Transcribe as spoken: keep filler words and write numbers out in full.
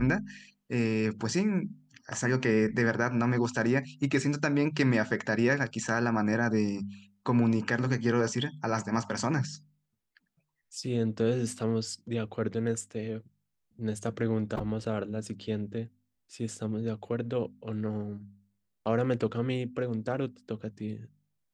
Irlanda, eh, pues sí, es algo que de verdad no me gustaría y que siento también que me afectaría la- quizá la manera de comunicar lo que quiero decir a las demás personas. Sí, entonces estamos de acuerdo en este, en esta pregunta. Vamos a ver la siguiente, si estamos de acuerdo o no. Ahora me toca a mí preguntar o te toca a ti.